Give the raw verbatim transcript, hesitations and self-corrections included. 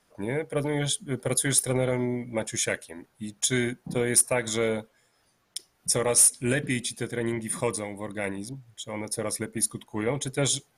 nie? Pracujesz, pracujesz z trenerem Maciusiakiem. I czy to jest tak, że coraz lepiej ci te treningi wchodzą w organizm, czy one coraz lepiej skutkują, czy też